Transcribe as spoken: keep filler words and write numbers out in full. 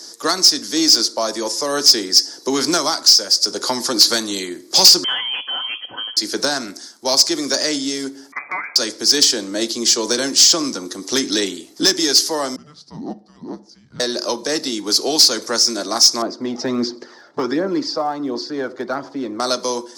granted visas by the authorities, but with no access to the conference venue, possibly for them, whilst giving the A U a safe position, making sure they don't shun them completely. Libya's Foreign Minister El Obedi was also present at last night's meetings, but the only sign you'll see of Gaddafi in Malabo